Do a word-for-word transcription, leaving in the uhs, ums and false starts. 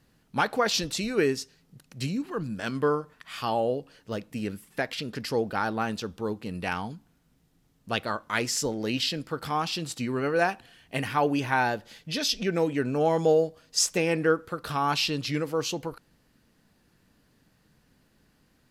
My question to you is, do you remember how like the infection control guidelines are broken down? Like our isolation precautions. Do you remember that? And how we have just, you know, your normal standard precautions, universal precautions.